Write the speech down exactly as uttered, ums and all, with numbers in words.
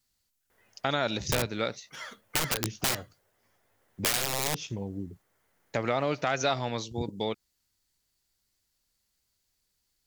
انا الفتها دلوقتي. انت الفتها ده مش موجوده. طب لو انا قلت عايز قهوه مظبوط بقول